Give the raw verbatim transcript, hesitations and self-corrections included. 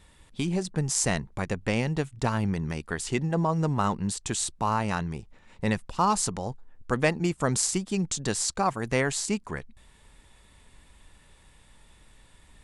He has been sent by the band of diamond makers hidden among the mountains to spy on me, and if possible, prevent me from seeking to discover their secret.